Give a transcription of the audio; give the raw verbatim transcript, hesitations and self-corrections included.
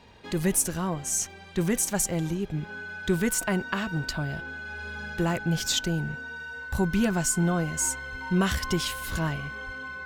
Du willst raus, du willst was erleben, du willst ein Abenteuer. Bleib nicht stehen, probier was Neues, mach dich frei.